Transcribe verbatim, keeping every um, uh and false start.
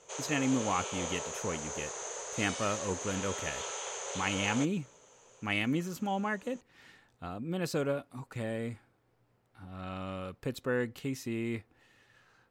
Cincinnati, Milwaukee, you get. Detroit, you get. Tampa, Oakland, okay. Miami? Miami's a small market. Uh, Minnesota, okay. Uh, Pittsburgh, K C.